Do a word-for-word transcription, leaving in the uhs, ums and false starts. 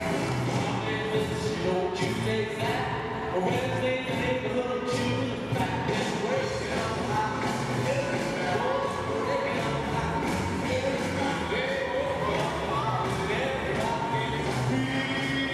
Don't you take that, or Wednesday, take a little tune, back and work it on high.